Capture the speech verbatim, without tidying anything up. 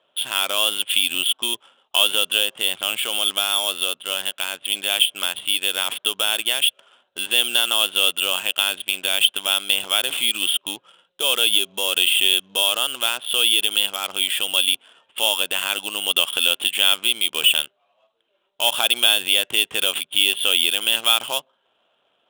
شهرآز پیروزکو، آزادراه تهران شمال و آزادراه قزوین رشت مسیر رفت و برگشت. ضمناً آزادراه قزوین رشت و محور فیروزکو دارای بارش باران و سایر محورهای شمالی فاقد هر گونه مداخلات جوی می باشند. آخرین وضعیت ترافیکی سایر محورها: